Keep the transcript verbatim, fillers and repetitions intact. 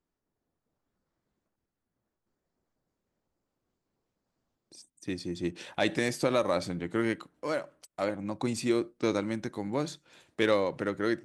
Sí, sí, sí. Ahí tenés toda la razón. Yo creo que, bueno, a ver, no coincido totalmente con vos, pero, pero creo que